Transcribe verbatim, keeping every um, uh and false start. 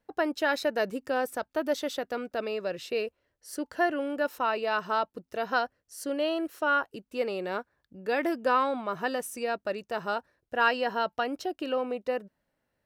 ऊनपञ्चाशदधिक सप्तदशशतं तमे वर्षे सुखरुङ्गफायाः पुत्रः सुनेन्फा इत्यनेन गढ्गांव् महलस्य परितः प्रायः पञ्च किलोमीटर्